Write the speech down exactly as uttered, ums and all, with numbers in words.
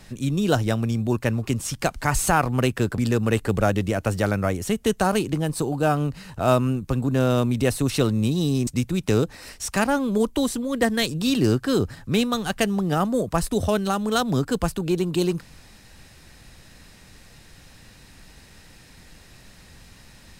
Inilah yang menimbulkan mungkin sikap kasar mereka bila mereka berada di atas jalan raya. Saya tertarik dengan seorang um, pengguna media sosial ni di Twitter. Sekarang motor semua dah naik gila ke? Memang akan mengamuk, lepas tu horn lama-lama ke? Lepas tu geleng-geleng.